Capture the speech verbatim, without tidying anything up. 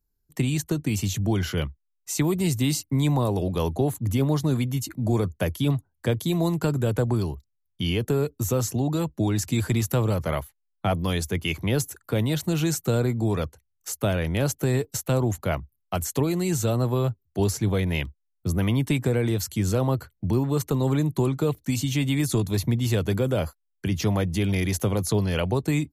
триста тысяч больше. Сегодня здесь немало уголков, где можно увидеть город таким, каким он когда-то был. И это заслуга польских реставраторов. Одно из таких мест, конечно же, старый город. Старое место Старówka, отстроенный заново после войны. Знаменитый Королевский замок был восстановлен только в тысяча девятьсот восьмидесятых годах, причем отдельные реставрационные работы